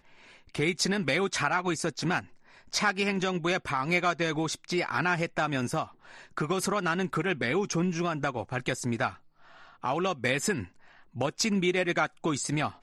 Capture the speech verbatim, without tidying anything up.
게이츠는 매우 잘하고 있었지만 차기 행정부에 방해가 되고 싶지 않아 했다면서 그것으로 나는 그를 매우 존중한다고 밝혔습니다. 아울러 맷은 멋진 미래를 갖고 있으며